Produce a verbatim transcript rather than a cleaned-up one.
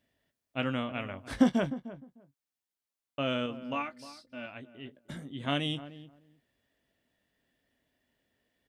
I don't know. I don't know. uh, Locks, uh, I, I, Ihani.